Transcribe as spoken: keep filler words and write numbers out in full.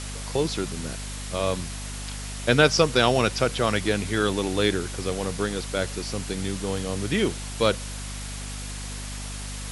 closer than that. Um, and that's something I want to touch on again here a little later, because I want to bring us back to something new going on with you. But